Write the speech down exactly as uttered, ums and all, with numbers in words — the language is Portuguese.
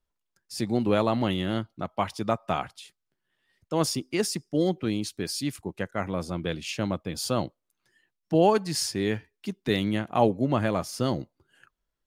segundo ela, amanhã, na parte da tarde. Então, assim, esse ponto em específico que a Carla Zambelli chama atenção, pode ser que tenha alguma relação